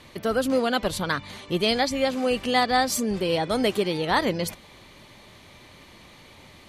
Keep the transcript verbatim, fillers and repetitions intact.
Todo es muy buena persona y tiene las ideas muy claras de a dónde quiere llegar en esto.